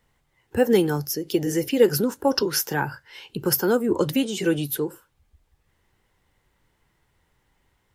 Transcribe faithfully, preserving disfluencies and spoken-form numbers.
Pewnej nocy, kiedy Zefirek znów poczuł strach i postanowił odwiedzić rodziców,